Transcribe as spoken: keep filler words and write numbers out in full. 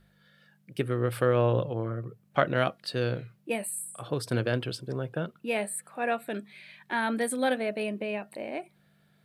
give a referral or partner up to yes host an event or something like that? Yes, quite often. Um, there's a lot of Airbnb up there.